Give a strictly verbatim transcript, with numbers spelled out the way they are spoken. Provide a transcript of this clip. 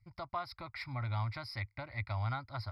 तपास कक्ष मडगांवच्या सॅक्टर एकावनांत आसा.